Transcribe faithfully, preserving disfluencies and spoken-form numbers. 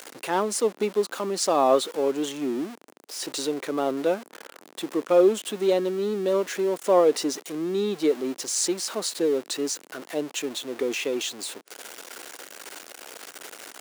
The Council of People's Commissars orders you, Citizen Commander, to propose to the enemy military authorities immediately to cease hostilities and enter into negotiations for